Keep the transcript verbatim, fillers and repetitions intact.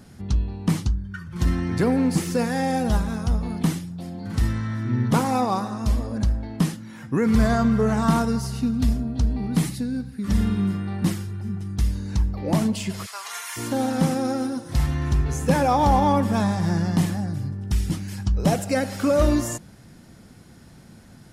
Don't sell out, bow out. Remember how this used to be. I want you closer. Is that alright? Let's get close.